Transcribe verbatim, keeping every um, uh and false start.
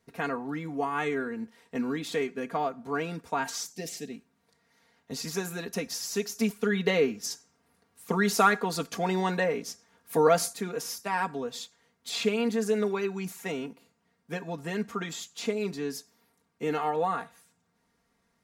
to kind of rewire and, and reshape. They call it brain plasticity. And she says that it takes sixty-three days, three cycles of twenty-one days, for us to establish changes in the way we think that will then produce changes in our life.